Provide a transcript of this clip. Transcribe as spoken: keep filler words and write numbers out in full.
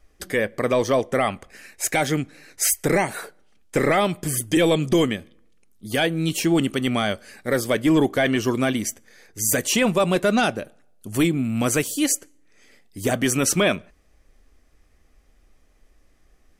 продолжал Трамп, скажем, страх. Трамп в Белом доме. Я ничего не понимаю, разводил руками журналист. Зачем вам это надо? Вы мазохист? Я бизнесмен.